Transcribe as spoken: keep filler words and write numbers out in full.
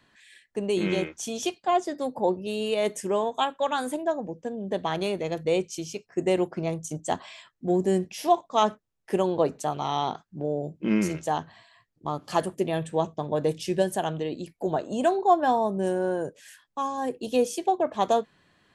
근데 이게 음, 지식까지도 거기에 들어갈 거라는 생각은 못 했는데 만약에 내가 내 지식 그대로 그냥 진짜 모든 추억과 그런 거 있잖아. 뭐 음, 진짜 막 가족들이랑 좋았던 거, 내 주변 사람들을 잊고 막 이런 거면은 아, 이게 십억을 받아